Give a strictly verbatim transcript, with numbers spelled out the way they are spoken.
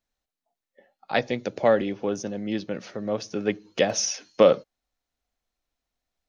I think the party was an amusement for most of the guests, but